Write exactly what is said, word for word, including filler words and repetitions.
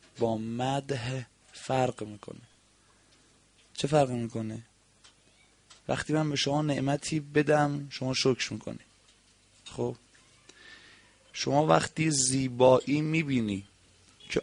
با مدح فرق میکنه. چه فرق میکنه؟ وقتی من به شما نعمتی بدم شما شکر میکنی. خب شما وقتی زیبایی میبینی که